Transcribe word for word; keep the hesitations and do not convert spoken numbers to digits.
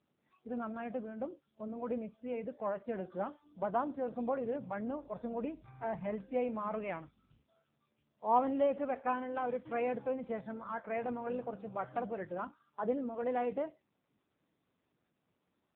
ഇത് നന്നായിട്ട് വീണ്ടും ഒന്നും കൂടി മിക്സ് ചെയ്ത് കുഴച്ചെടുക്കുക. ബദാം ചേർക്കുമ്പോൾ ഇത് ബണ്ണ് കുറച്ചും കൂടി ഹെൽത്തിയായി മാറുകയാണ്. ഓവനിലേക്ക് വെക്കാനുള്ള ഒരു ട്രേ എടുത്തതിന് ശേഷം ആ ട്രേയുടെ മുകളിൽ കുറച്ച് ബട്ടർ പുരട്ടുക. അതിൽ മുകളിലായിട്ട്